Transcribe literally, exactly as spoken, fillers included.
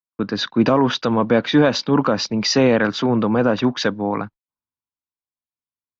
kuid alustama peaks ühest nurgast ning seejärel suunduma edasi ukse poole.